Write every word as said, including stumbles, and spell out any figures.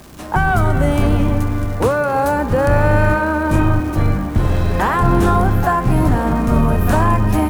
All these were done. I don't know if I can, I don't know if I can.